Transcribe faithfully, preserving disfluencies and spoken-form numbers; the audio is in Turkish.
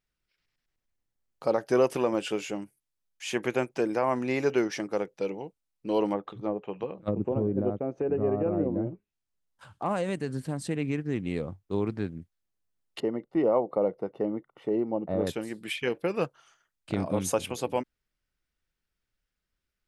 Karakteri hatırlamaya çalışıyorum. Shippuden değil. Tamam, Lee ile dövüşen karakter bu. Normal Naruto'da. Sonra Edo Naruto'yla, Tensei ile geri gelmiyor mu Gaara'yla. ya? Aa evet, Edo Tensei ile geri geliyor. Doğru dedin. Kemikti ya o karakter. Kemik şeyi manipülasyon Evet. gibi bir şey yapıyor da. Yani Kemik saçma manipülasyonu. sapan